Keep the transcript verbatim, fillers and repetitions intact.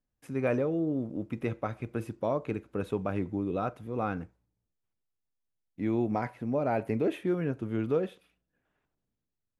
Se ligar, ele é o, o Peter Parker principal, aquele que pareceu o barrigudo lá, tu viu lá, né? E o Marcos Morales. Tem dois filmes, né? Tu viu os dois?